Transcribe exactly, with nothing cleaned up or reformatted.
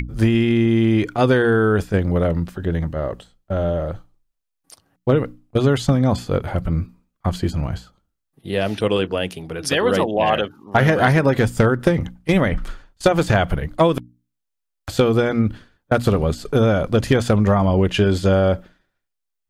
The other thing, what I'm forgetting about, uh, what was there something else that happened off season wise? Yeah, I'm totally blanking, but it's there like was right a lot there. of. I had I had like a third thing. Anyway, stuff is happening. Oh, the, so then that's what it was. Uh, the T S M drama, which is uh,